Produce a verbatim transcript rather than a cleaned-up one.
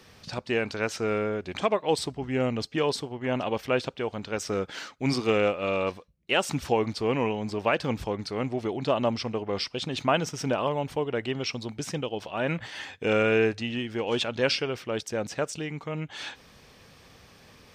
habt ihr Interesse, den Tabak auszuprobieren, das Bier auszuprobieren, aber vielleicht habt ihr auch Interesse, unsere äh, ersten Folgen zu hören oder unsere weiteren Folgen zu hören, wo wir unter anderem schon darüber sprechen. Ich meine, es ist in der Aragorn-Folge, da gehen wir schon so ein bisschen darauf ein, äh, die wir euch an der Stelle vielleicht sehr ans Herz legen können.